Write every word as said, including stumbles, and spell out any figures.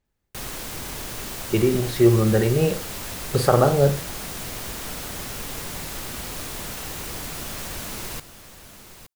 Jadi Museum London ini besar banget.